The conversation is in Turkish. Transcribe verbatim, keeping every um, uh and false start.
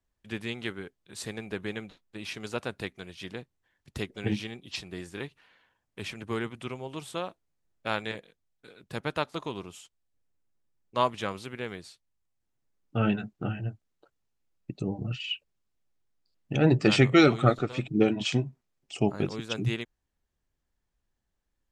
Dediğin gibi senin de benim de işimiz zaten teknolojiyle. Bir teknolojinin içindeyiz direkt. E şimdi böyle bir durum olursa yani e, tepe taklak oluruz. Ne yapacağımızı bilemeyiz. Aynen, aynen. Bir de o var. Yani Yani teşekkür ederim o kanka yüzden fikirlerin için, yani sohbet o yüzden için. diyelim